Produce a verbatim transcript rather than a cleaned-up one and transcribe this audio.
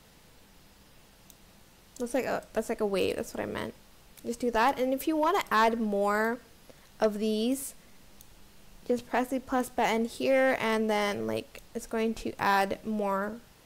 That's like a that's like a wave. That's what I meant. Just do that. And if you want to add more of these, just press the plus button here, and then like it's going to add more